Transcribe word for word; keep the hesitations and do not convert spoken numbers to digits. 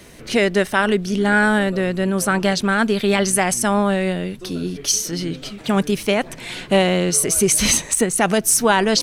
Que de faire le bilan de, de nos engagements, des réalisations euh, qui, qui, qui ont été faites. Euh, c'est, c'est, c'est, ça va de soi, là.